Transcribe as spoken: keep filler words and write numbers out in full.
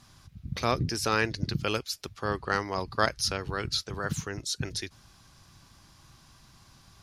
Clark designed and developed the program while Gratzer wrote the reference and tutorial.